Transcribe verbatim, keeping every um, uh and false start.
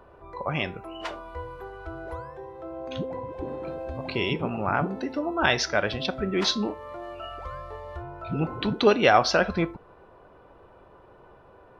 Correndo. Ok, vamos lá. Vamos tentando mais, cara. A gente aprendeu isso no, no tutorial. Será que eu tenho...